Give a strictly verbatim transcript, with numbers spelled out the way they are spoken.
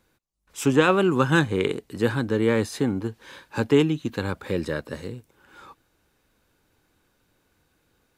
سجاول وہاں ہے جہاں دریائے سندھ ہتھیلی کی طرح پھیل جاتا ہے